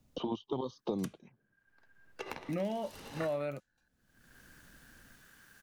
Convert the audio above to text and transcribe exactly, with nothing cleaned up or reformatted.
Asusta bastante. No, no, a ver.